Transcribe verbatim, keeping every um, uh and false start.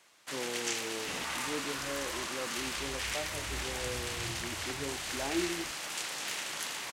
तो वो जो है मतलब उनको लगता था कि जो है मुझे खिलाएँगी।